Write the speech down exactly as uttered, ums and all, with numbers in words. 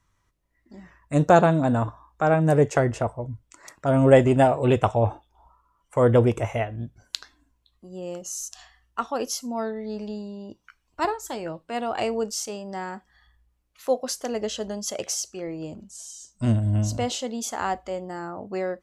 Yeah. And parang ano, parang na-recharge ako. Parang ready na ulit ako for the week ahead. Yes. Ako, it's more really, parang sa'yo, pero I would say na focus talaga siya dun sa experience. Mm-hmm. Especially sa atin na we're